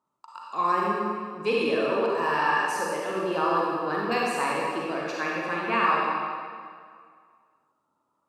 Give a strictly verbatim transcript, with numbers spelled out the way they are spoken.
on video, uh, so that it'll be all in one website if people are trying to find out